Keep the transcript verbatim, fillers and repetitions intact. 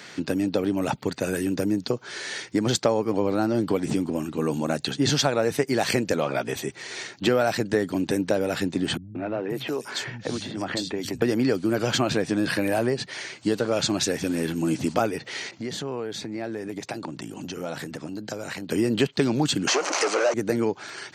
Ayuntamiento, abrimos las puertas del ayuntamiento y hemos estado gobernando en coalición con, con los morachos. Y eso se agradece y la gente lo agradece. Yo veo a la gente contenta, veo a la gente ilusionada. De hecho, hay muchísima gente que... Oye, Emilio, que una cosa son las elecciones generales y otra cosa son las elecciones municipales. Y eso es señal de, de que están contigo. Yo veo a la gente contenta, veo a la gente bien. Yo tengo mucha ilusión. Es verdad que tengo